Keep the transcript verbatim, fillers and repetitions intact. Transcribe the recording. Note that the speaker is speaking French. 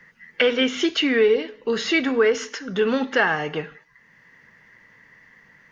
Elle est située au sud-ouest de Montague.